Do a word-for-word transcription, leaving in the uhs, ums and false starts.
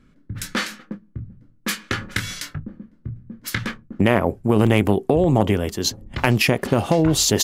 Now we'll enable all modulators and check the whole system.